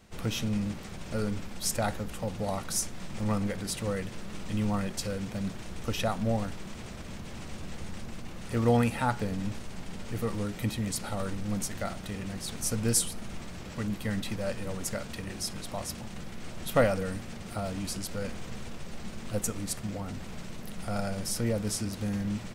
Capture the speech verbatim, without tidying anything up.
pushing a stack of twelve blocks and one of them got destroyed, and you wanted to then push out more, it would only happen if it were continuous powered once it got updated next to it. So this wouldn't guarantee that it always got updated as soon as possible. There's probably other uh, uses, but that's at least one. Uh, so yeah, this has been